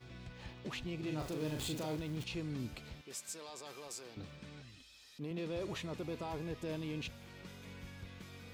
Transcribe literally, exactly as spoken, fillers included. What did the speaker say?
Už nikdy na tebe nepřitáhne ničemník, je zcela zahlazen. Ninive už na tebe táhne ten, jenž